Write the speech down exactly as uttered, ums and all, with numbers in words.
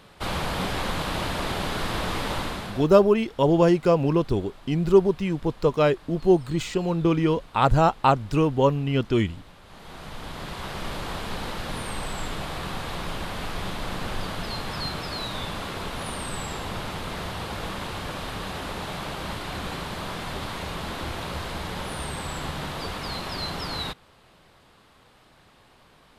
গোদাবরী অববাহিকা মূলত ইন্দ্রবতী উপত্যকায় উপ গ্রীষ্মমন্ডলীয় আধা আর্দ্র বন নিয়ে তৈরি।